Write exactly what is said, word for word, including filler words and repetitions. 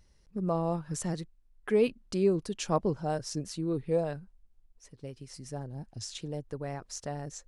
"Mamma has had a great deal to trouble her since you were here," said Lady Susanna, as she led the way upstairs.